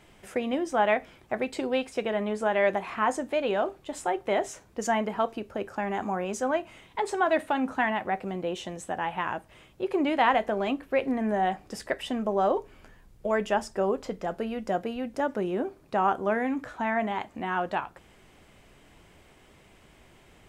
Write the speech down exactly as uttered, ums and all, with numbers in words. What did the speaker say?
Free newsletter. Every two weeks you get a newsletter that has a video just like this, designed to help you play clarinet more easily, and some other fun clarinet recommendations that I have. You can do that at the link written in the description below, or just go to w w w dot learn clarinet now dot com.